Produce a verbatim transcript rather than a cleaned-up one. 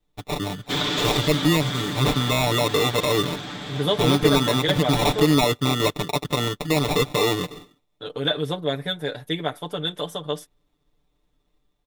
تخبيهم ممكن ده لا ده اوفر قوي بالظبط. ممكن يبقى ممكن حاطين على اتنين لكن اكتر من كده انا شايفها اوفر. لا بالظبط، بعد كده انت هتيجي بعد فتره ان انت اصلا خلاص